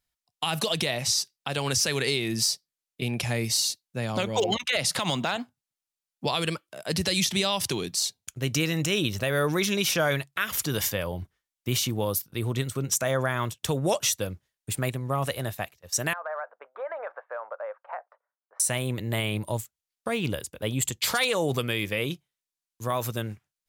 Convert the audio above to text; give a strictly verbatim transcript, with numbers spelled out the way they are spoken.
I've got a guess. I don't want to say what it is in case they are no, wrong. No, go on, guess. Come on, Dan. Well, I would. Uh, did they used to be afterwards? They did indeed. They were originally shown after the film. The issue was that the audience wouldn't stay around to watch them, which made them rather ineffective. So now they're at the beginning of the film, but they have kept the same name of trailers. But they used to trail the movie rather than